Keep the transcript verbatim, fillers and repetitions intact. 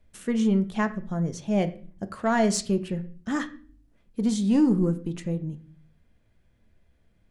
Phrygian cap upon his head, a cry escaped her. "Ah, it is you who have betrayed me."